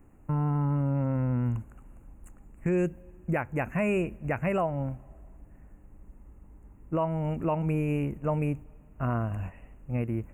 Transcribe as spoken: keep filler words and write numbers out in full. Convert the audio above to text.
คืออยากอยากให้อยากให้ลองลองลองมีลองมีอ่ายังไงดี